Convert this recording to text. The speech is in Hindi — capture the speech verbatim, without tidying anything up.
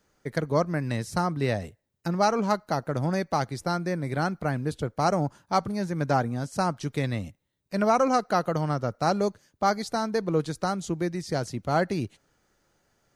एकर गौरमेंट ने सांभ लिया है। अनवारुल हक काकड़ हुणे पाकिस्तान के निगरान प्राइम मिनिस्टर पारों अपनी जिम्मेदारियां सांभ चुके ने। अनवारुल हक काकड़ होना का ताल्लुक पाकिस्तान के बलोचिस्तान सूबे की सियासी पार्टी